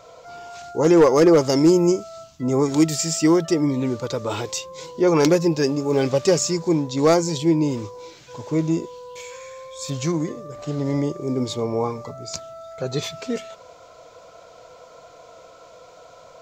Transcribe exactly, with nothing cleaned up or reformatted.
Wale wale wadhamini ni wetu sisi wote, mimi ndio nimepata bahati. Yeye kunaniambia ati unanipatia siku nijiwaze sijui nini. Kwa kweli sijui, lakini mimi ndio msimamo wangu kabisa. Kajifikiri.